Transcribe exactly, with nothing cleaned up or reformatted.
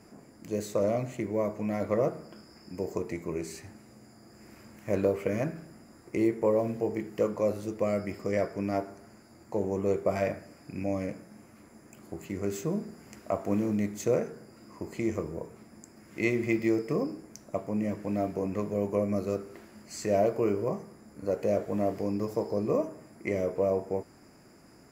যে স্বয়ং শিৱ আপোনাৰ ঘৰত বসতি কৰিছে। হেল্ল' ফ্ৰেণ্ড, এই পৰম পবিত্ৰ গছজোপাৰ বিষয়ে আপোনাক ক'বলৈ পাই মই সুখী হৈছোঁ। আপুনিও নিশ্চয় সুখী হ'ব। এই ভিডিঅ'টো আপুনি আপোনাৰ বন্ধুবৰ্গৰ মাজত শ্বেয়াৰ কৰিব যাতে আপোনাৰ বন্ধুসকলো ইয়াৰ পৰা উপ